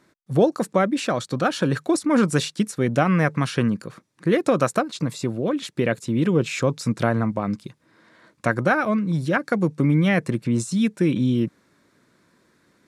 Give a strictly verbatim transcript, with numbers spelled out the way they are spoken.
Волков пообещал, что Даша легко сможет защитить свои данные от мошенников. Для этого достаточно всего лишь переактивировать счет в Центральном банке. Тогда он якобы поменяет реквизиты и...